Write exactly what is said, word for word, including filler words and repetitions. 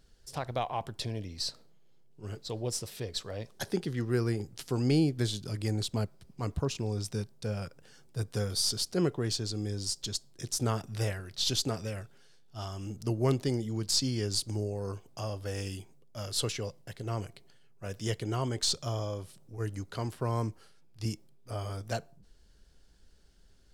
Let's talk about opportunities. Right. So what's the fix, right? I think if you really, for me, this is, again, this my my personal is that uh, that the systemic racism is just, it's not there. It's just not there. Um, the one thing that you would see is more of a uh, socioeconomic, right? The economics of where you come from, the uh, that